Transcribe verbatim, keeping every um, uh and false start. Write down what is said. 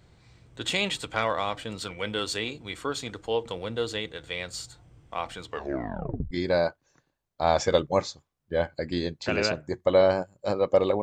To change the power options in Windows eight, we first need to pull up the Windows eight Advanced Options bar. Ir a, a hacer almuerzo. Ya, aquí en Chile son diez para la, para la